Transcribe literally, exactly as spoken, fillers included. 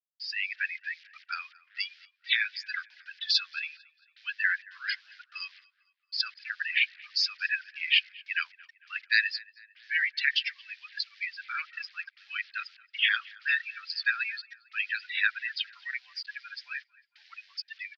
saying, if anything, about the paths that are open to somebody when they're at a crucial moment of self-determination, of self-identification. You know, like that is very textually what this movie is about, is like Lloyd doesn't have that, he knows his values, but he doesn't have an answer for what he wants to do with his life, or what he wants to do